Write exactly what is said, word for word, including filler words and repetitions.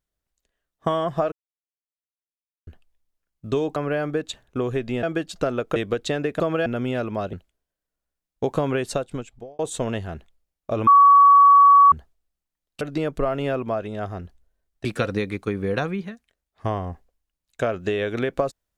हाँ हर दो कमरिਆਂ ਵਿੱਚ ਲੋਹੇ ਦੀਆਂ ਵਿੱਚ ਤਾਂ ਲੱਕੜੀ ਬੱਚਿਆਂ ਦੇ ਕਮਰੇ ਨਵੀਂ ਅਲਮਾਰੀ ਉਹ ਕਮਰੇ ਸੱਚਮੁੱਚ ਬਹੁਤ ਸੋਹਣੇ ਹਨ ਅਲਮਾਰੀ ਦੀਆਂ ਪੁਰਾਣੀਆਂ ਅਲਮਾਰੀਆਂ ਹਨ ਤੇ ਘਰ ਦੇ ਅੱਗੇ ਕੋਈ ਵਿਹੜਾ ਵੀ ਹੈ ਹਾਂ ਘਰ ਦੇ ਅਗਲੇ ਪਾਸੇ